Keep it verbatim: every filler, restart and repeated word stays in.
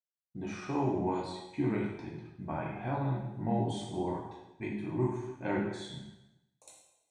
The show was curated by Helen Molesworth with Ruth Erickson.